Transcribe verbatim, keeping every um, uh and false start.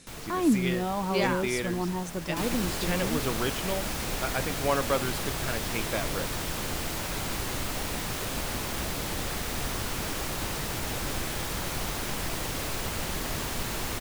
I know how yeah. it is when one has the diving. Tenet was original. I think Warner Brothers could kind of take that risk.